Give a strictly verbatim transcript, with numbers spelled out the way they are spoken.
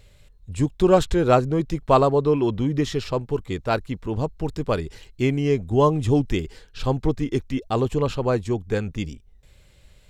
যুক্তরাষ্ট্রের রাজনৈতিক পালাবদল ও দুই দেশের সম্পর্কে তার কি প্রভাব পড়তে পারে এ নিয়ে গুয়াংঝৌতে সম্প্রতি একটি আলোচনা সভায় যোগ দেন তিনি